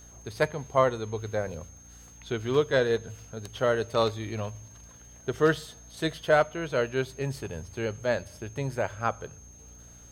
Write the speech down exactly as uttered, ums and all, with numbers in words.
the second part of the book of Daniel. So if you look at it, at the chart, it tells you, you know, the first six chapters are just incidents. They're events. They're things that happen.